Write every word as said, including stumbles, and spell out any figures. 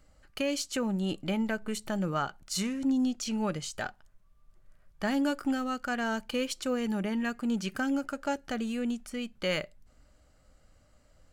警視庁に連絡したのはじゅうににちごでした。大学側から警視庁への連絡に時間がかかった理由について、